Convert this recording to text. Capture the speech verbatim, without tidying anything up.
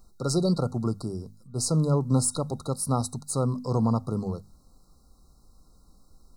Prezident republiky by se měl dneska potkat s nástupcem Romana Prymuly.